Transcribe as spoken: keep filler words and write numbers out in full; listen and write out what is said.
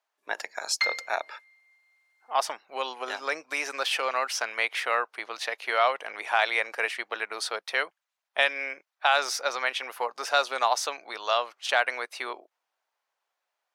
metacast dot app. Awesome. We'll we'll yeah. link these in the show notes and make sure people check you out, and we highly encourage people to do so too. And as as I mentioned before, this has been awesome. We love chatting with you.